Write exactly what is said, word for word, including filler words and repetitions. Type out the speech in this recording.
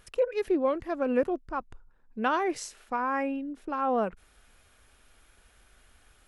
Ask him if he won't have a little pup. Nice, fine flower.